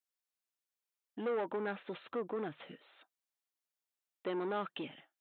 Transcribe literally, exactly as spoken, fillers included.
Lågornas och skuggornas hus. Demonakier.